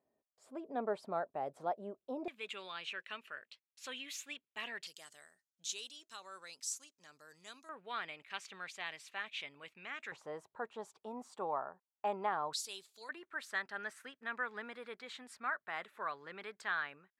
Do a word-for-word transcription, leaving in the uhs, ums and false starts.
Sleep Number smart beds let you individualize your comfort, so you sleep better together. J D Power ranks Sleep Number number one in customer satisfaction with mattresses purchased in-store. And now, save forty percent on the Sleep Number limited edition smart bed for a limited time.